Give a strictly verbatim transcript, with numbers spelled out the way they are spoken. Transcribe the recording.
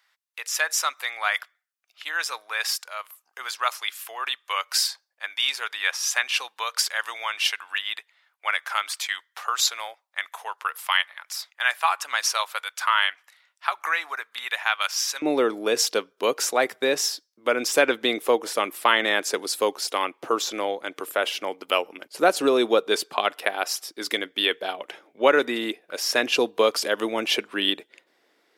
it said something like, here is a list of, it was roughly forty books, and these are the essential books everyone should read when it comes to personal and corporate finance. And I thought to myself at the time, how great would it be to have a similar list of books like this, but instead of being focused on finance, it was focused on personal and professional development. So that's really what this podcast is going to be about. What are the essential books everyone should read